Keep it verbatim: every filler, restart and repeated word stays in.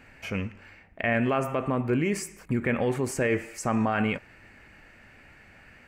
And last but not the least, you can also save some money.